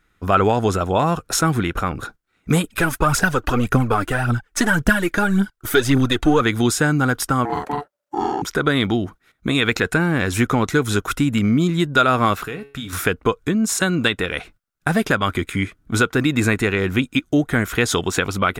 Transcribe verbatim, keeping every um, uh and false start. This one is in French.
valoir vos avoirs sans vous les prendre. Mais quand vous pensez à votre premier compte bancaire, tu sais, dans le temps à l'école, là, vous faisiez vos dépôts avec vos scènes dans la petite enveloppe. C'était bien beau. Mais avec le temps, ce vieux compte-là vous a coûté des milliers de dollars en frais, puis vous ne faites pas une scène d'intérêt. Avec la Banque Q, vous obtenez des intérêts élevés et aucun frais sur vos services bancaires.